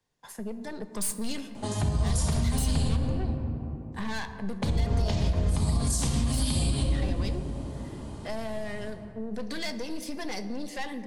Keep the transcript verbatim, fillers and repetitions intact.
تحفه جدا التصوير بتدل قد ايه حيوان، آه وبتدل قد ايه ان في بني ادمين فعلا